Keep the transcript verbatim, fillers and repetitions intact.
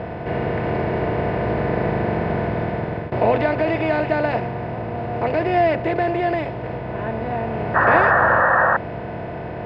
और जी अंकल जी की हाल चाल है? अंकल जी इतने बहदियां ने